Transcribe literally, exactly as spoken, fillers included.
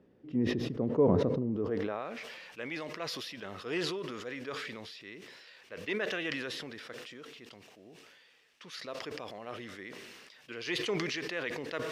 qui nécessite encore un certain nombre de réglages, la mise en place aussi d'un réseau de valideurs financiers, la dématérialisation des factures qui est en cours, tout cela préparant l'arrivée de la gestion budgétaire et comptable